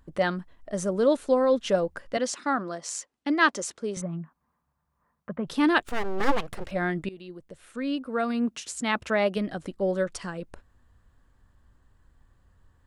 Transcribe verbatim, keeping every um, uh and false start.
them as a little floral joke that is harmless and not displeasing. But they cannot for a moment compare in beauty with the free-growing snapdragon of the older type.